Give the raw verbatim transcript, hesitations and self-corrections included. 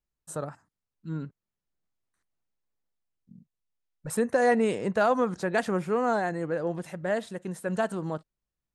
الصراحه. امم. بس انت يعني انت اول ما بتشجعش برشلونه يعني ب- وما بتحبهاش، لكن استمتعت بالماتش.